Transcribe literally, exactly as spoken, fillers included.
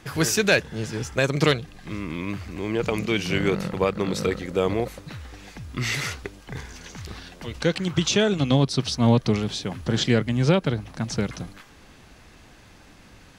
их восседать неизвестно на этом троне? Mm, ну, у меня там дочь живет в одном из таких домов. Ой, как ни печально, но вот, собственно, вот уже все. Пришли организаторы концерта.